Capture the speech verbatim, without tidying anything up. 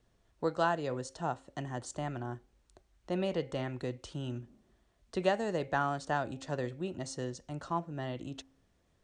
where Gladio was tough and had stamina. They made a damn good team. Together they balanced out each other's weaknesses and complemented each other.